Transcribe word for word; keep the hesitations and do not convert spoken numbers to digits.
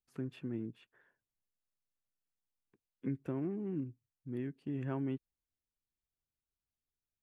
constantemente. Então, meio que realmente